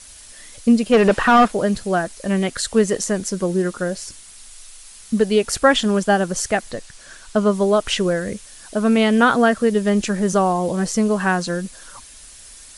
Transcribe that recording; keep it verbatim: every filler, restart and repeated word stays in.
indicated a powerful intellect and an exquisite sense of the ludicrous. But the expression was that of a skeptic, of a voluptuary, of a man not likely to venture his all on a single hazard,